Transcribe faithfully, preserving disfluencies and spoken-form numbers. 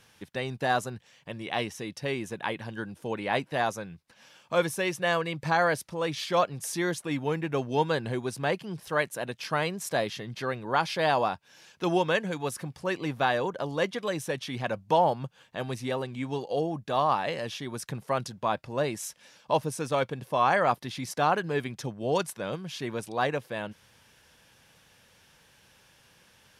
fifteen thousand, and the A C T's at eight hundred forty-eight thousand. Overseas now, and in Paris, police shot and seriously wounded a woman who was making threats at a train station during rush hour. The woman, who was completely veiled, allegedly said she had a bomb and was yelling, "You will all die," as she was confronted by police. Officers opened fire after she started moving towards them. She was later found